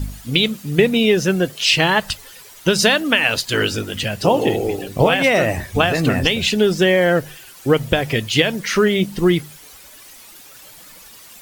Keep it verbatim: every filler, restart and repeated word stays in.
Mimi is in the chat. The Zen Master is in the chat. Told you. Oh, Blaster, oh yeah. Blaster Nation is there. Rebecca Gentry, three